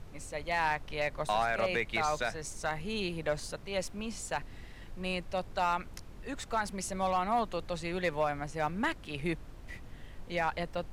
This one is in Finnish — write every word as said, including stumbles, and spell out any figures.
missä jääkiekossa, skeittauksessa, hiihdossa, ties missä. Niin tota, yksi kans, missä me ollaan oltu tosi ylivoimaisia, on mäkihyppy. Ja, ja tota,